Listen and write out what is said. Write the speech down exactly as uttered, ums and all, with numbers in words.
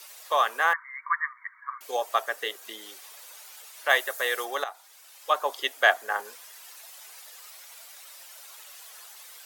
ก่อนหน้านี้ก็ยังทำตัวปกติดีใครจะไปรู้ล่ะว่าเขาคิดแบบนั้น